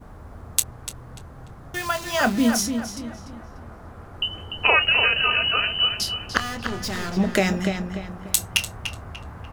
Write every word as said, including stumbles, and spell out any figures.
mukene